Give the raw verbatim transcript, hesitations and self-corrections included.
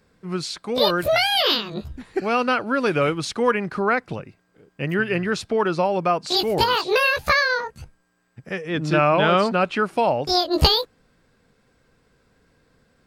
It was scored. It's mine. Well, not really though. It was scored incorrectly, and your and your sport is all about scores. Is that my fault? It's no, a, no, it's not your fault. Didn't think.